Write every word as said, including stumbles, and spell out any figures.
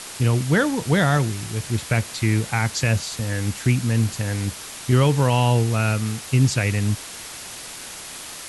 you know, where where are we with respect to access and treatment and your overall um, insight in